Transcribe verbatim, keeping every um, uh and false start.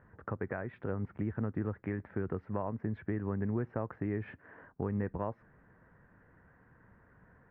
begeistern kann. Und das Gleiche natürlich gilt für das Wahnsinnsspiel, das in den U S A war, wo in Nebraska